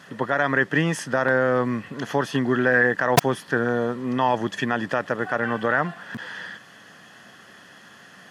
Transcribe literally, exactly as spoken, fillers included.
După care am reprins, dar forcing-urile care au fost nu au avut finalitatea pe care ne-o doream.